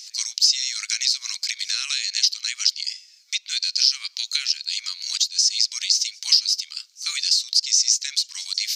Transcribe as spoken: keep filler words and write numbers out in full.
Korupcija i organizovano kriminala je nešto najvažnije. Bitno je da država pokaže da ima moć da se izbori s tim pošastima, kao i da sudski sistem sprovodi